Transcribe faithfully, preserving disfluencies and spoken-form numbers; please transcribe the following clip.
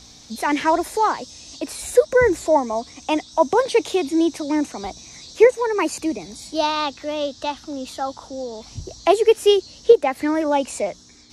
on how to fly. It's super informal, and a bunch of kids need to learn from it. Here's one of my students. Yeah, great. Definitely so cool. As you can see, he definitely likes it.